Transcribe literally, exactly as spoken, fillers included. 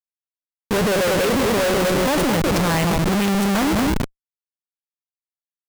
Whether the baby boy was present at the time remains unknown.